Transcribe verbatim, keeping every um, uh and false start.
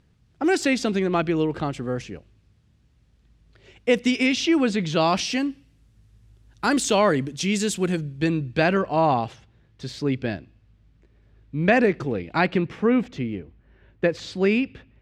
I'm going to say something that might be a little controversial. If the issue was exhaustion, I'm sorry, but Jesus would have been better off to sleep in. Medically, I can prove to you that sleep